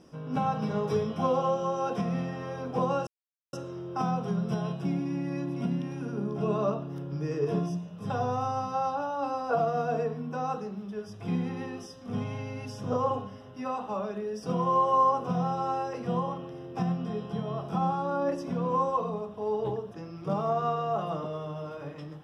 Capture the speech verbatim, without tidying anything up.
Not knowing what it was, I will not give you up this time. Darling, just kiss me slow. Your heart is all I own, and in your eyes you're holding mine.